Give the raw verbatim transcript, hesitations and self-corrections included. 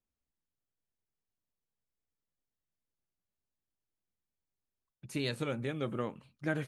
Sí, eso lo entiendo, pero claro, es